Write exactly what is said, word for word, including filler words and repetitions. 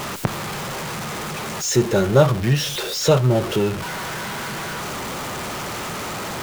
C'est un arbuste sarmenteux.